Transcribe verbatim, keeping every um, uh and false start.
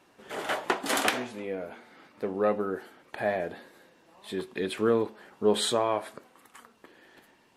Here's the uh, the rubber pad. It's just it's real real soft.